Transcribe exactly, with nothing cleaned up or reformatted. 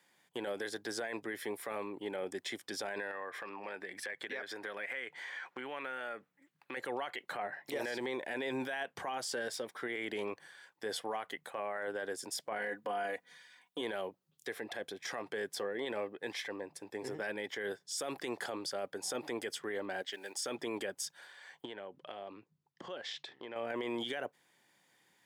you know, there's a design briefing from, you know, the chief designer or from one of the executives, yep. and they're like, hey, we want to make a rocket car. You yes. know what I mean? And in that process of creating this rocket car that is inspired by, you know, different types of trumpets or, you know, instruments and things mm-hmm. of that nature, something comes up and something gets reimagined and something gets, you know, um, pushed. You know, I mean, you got to